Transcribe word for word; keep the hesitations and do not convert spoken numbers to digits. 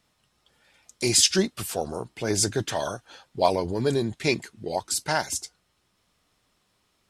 A street performer plays a guitar while a woman in pink walks past.